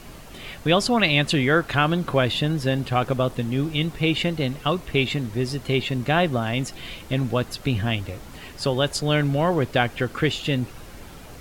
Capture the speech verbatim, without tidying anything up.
We also want to answer your common questions and talk about the new inpatient and outpatient visitation guidelines and what's behind it. So let's learn more with Doctor Christian